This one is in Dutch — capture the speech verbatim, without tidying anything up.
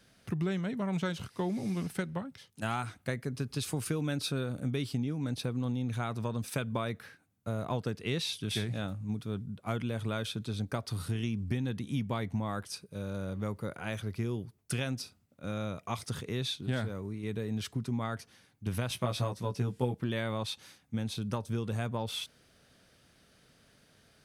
probleem mee? Waarom zijn ze gekomen om de fatbikes? Nou, kijk, het, het is voor veel mensen een beetje nieuw. Mensen hebben nog niet in de gaten wat een fatbike uh, altijd is. Dus okay. ja, moeten we uitleg luisteren. Het is een categorie binnen de e-bike-markt, uh, welke eigenlijk heel trendachtig uh, is. Dus ja. uh, hoe je eerder in de scootermarkt de Vespa's had, wat heel populair was. Mensen dat wilden hebben als